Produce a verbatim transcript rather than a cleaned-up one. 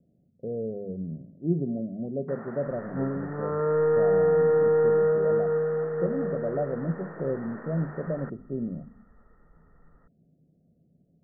Ε, ήδη μου, μου λέτε αρκετά πράγματα. Αλλά θέλω να καταλάβω μέσα στο Ελληνικό Ανοιχτό Πανεπιστήμιο